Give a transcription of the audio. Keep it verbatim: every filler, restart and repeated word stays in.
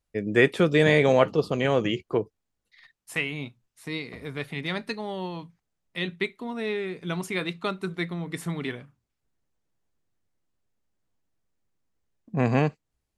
De hecho, tiene como harto sonido disco. Sí, sí, es definitivamente como el pick como de la música disco antes de como que se muriera. Ujú.